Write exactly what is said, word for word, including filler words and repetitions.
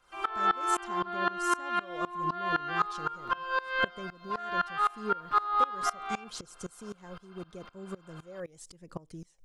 By this time there were several of the men watching him, but they would not interfere. They were so anxious to see how he would get over the various difficulties.